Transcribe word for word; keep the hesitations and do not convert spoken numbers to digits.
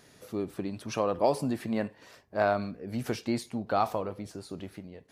für, für den Zuschauer da draußen definieren. Ähm, wie verstehst du GAFA oder wie ist es so definiert?